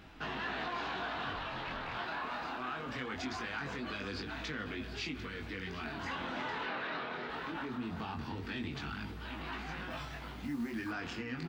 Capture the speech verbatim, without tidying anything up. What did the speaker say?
I don't care what you say. I think that is a terribly cheap way of getting laughed. You give me Bob Hope anytime. You really like him?